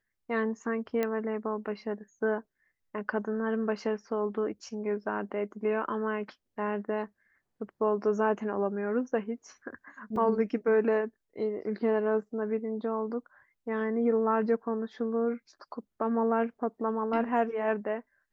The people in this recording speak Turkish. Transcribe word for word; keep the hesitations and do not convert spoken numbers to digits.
Yani sanki voleybol başarısı yani kadınların başarısı olduğu için göz ardı ediliyor ama erkeklerde futbolda zaten olamıyoruz da hiç. Hı hı. Oldu ki böyle e, ülkeler arasında birinci olduk. Yani yıllarca konuşulur, kutlamalar, patlamalar her yerde.